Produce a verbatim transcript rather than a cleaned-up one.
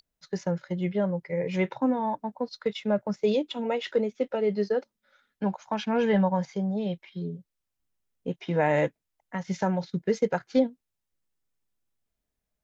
pense que ça me ferait du bien donc heu, je vais prendre en en compte ce que tu m'as conseillé. Chiang Mai, je connaissais pas les deux autres, donc franchement, je vais me renseigner et puis et puis, bah, incessamment sous peu, c'est parti, hein.